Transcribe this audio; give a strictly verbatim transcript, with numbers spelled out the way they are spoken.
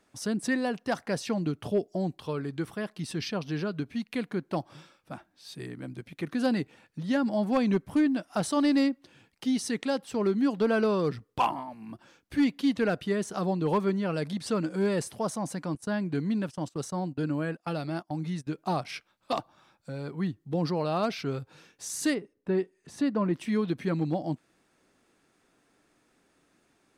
C'est l'altercation de trop entre les deux frères qui se cherchent déjà depuis quelque temps. Enfin, c'est même depuis quelques années. Liam envoie une prune à son aîné, qui s'éclate sur le mur de la loge. Bam! Puis quitte la pièce avant de revenir la Gibson E S trois cent cinquante-cinq de mille neuf cent soixante de Noël à la main en guise de hache. Ha! Euh, oui, bonjour la hache. C'est, c'est dans les tuyaux depuis un moment.